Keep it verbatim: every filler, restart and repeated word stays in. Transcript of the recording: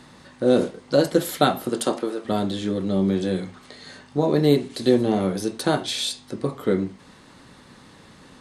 Uh, that's the flap for the top of the blind as you would normally do. What we need to do now is attach the buckram